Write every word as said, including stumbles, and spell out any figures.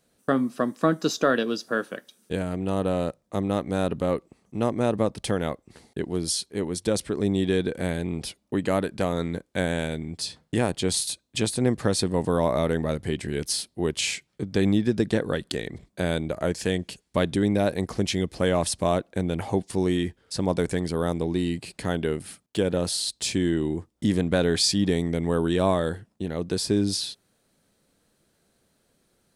From from front to start, it was perfect. Yeah, I'm not uh I'm not mad about not mad about the turnout. It was it was desperately needed, and we got it done. And yeah, just just an impressive overall outing by the Patriots, which they needed the get right game. And I think by doing that and clinching a playoff spot, and then hopefully some other things around the league kind of get us to even better seeding than where we are, you know, this is